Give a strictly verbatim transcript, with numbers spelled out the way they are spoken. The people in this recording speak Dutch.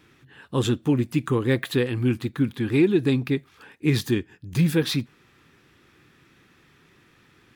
Als het politiek correcte en multiculturele denken is de diversiteit